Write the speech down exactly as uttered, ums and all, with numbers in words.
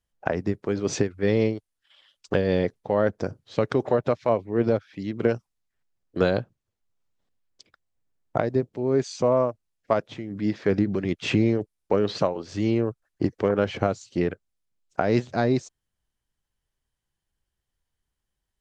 Aí depois você vem, é, corta. Só que eu corto a favor da fibra, né? Aí depois só fatia em bife ali bonitinho, põe o salzinho e põe na churrasqueira. Aí, aí